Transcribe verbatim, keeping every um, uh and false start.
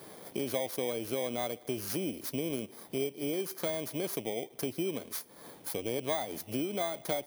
is also a zoonotic disease, meaning it is transmissible to humans. So they advise, do not touch